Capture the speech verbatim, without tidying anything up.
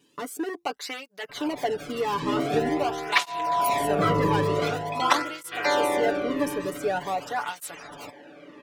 अस्मिन् पक्षे दक्षिणपन्थीयाः हिन्दुराष्ट्रवादिनः समाजवादिनः कांग्रेस् पक्षस्य पूर्वसदस्याः च आसन्।